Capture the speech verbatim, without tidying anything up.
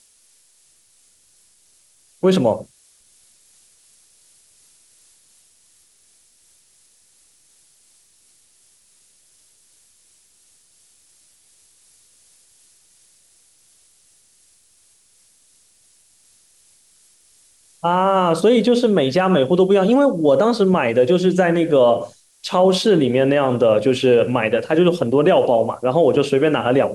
为什么？啊，所以就是每家每户都不一样，因为我当时买的就是在那个超市里面那样的，就是买的，它就是很多料包嘛，然后我就随便拿了两